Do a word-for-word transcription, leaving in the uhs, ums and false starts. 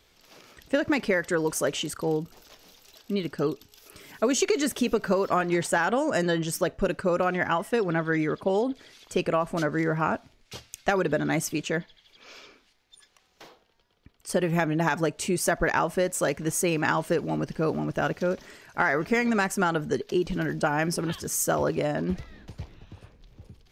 I feel like my character looks like she's cold. You need a coat. I wish you could just keep a coat on your saddle and then just like put a coat on your outfit whenever you're cold. Take it off whenever you're hot. That would have been a nice feature. Instead of having to have like two separate outfits, like the same outfit, one with a coat, one without a coat. All right, we're carrying the max amount of the eighteen hundred dimes, so I'm gonna have to sell again.